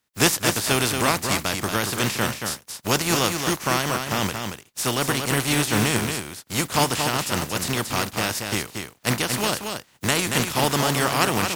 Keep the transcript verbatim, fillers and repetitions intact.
This episode is brought to you by Progressive Insurance. Whether you love true crime or comedy, celebrity interviews or news, you call the shots on what's in your podcast queue. And guess what? Now you can call them on your auto insurance